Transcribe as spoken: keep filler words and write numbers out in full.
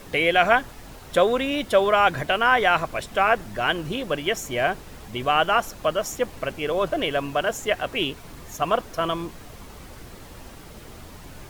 पटेलः चौरीचौराघटनायाः पश्चात् गान्धीवर्यस्य विवादास्पदस्य प्रतिरोधनिलम्बनस्य अपि समर्थनम्